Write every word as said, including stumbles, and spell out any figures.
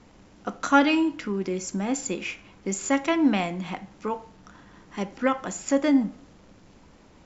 According to this message, the second man had, broke, had blocked a certain